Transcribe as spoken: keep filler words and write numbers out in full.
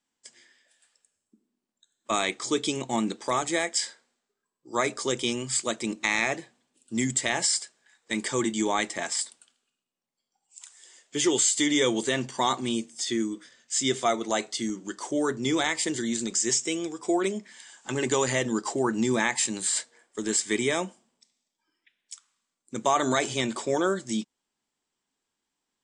by clicking on the project, right-clicking, selecting Add, New Test, then Coded U I Test. Visual Studio will then prompt me to see if I would like to record new actions or use an existing recording. I'm going to go ahead and record new actions for this video. In the bottom right-hand corner, the